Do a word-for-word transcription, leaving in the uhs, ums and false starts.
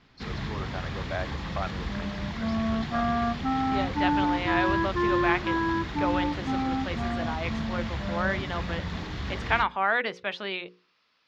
So it's cool to kind of go back and find little things that you missed the first time. Yeah, definitely. I would love to go back and go into some of the places that I explored before, you know, but it's kind of hard, especially